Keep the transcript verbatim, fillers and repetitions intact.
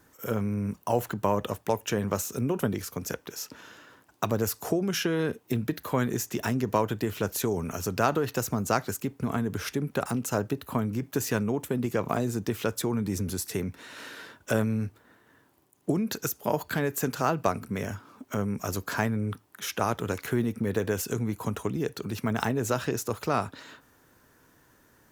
ähm, aufgebaut auf Blockchain, was ein notwendiges Konzept ist. Aber das Komische in Bitcoin ist die eingebaute Deflation. Also dadurch, dass man sagt, es gibt nur eine bestimmte Anzahl Bitcoin, gibt es ja notwendigerweise Deflation in diesem System. Ähm, und es braucht keine Zentralbank mehr, ähm, also keinen Staat oder König mehr, der das irgendwie kontrolliert. Und ich meine, eine Sache ist doch klar.